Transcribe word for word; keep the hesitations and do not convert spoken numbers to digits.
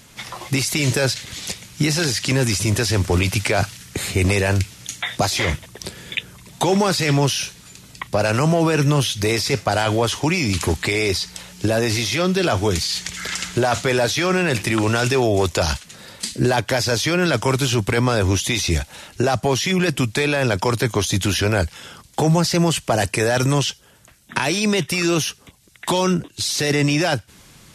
distintas, y esas esquinas distintas en política generan pasión. ¿Cómo hacemos para no movernos de ese paraguas jurídico que es la decisión de la juez, la apelación en el Tribunal de Bogotá, la casación en la Corte Suprema de Justicia, la posible tutela en la Corte Constitucional? ¿Cómo hacemos para quedarnos ahí metidos con serenidad?